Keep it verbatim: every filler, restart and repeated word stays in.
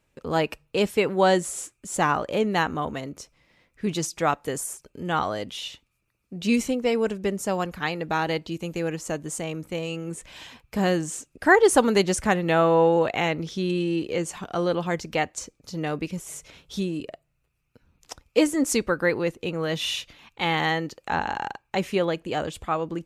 like if it was Sal in that moment who just dropped this knowledge, do you think they would have been so unkind about it? Do you think they would have said the same things? Because Kurt is someone they just kind of know, and he is a little hard to get to know because he isn't super great with English, and uh, I feel like the others probably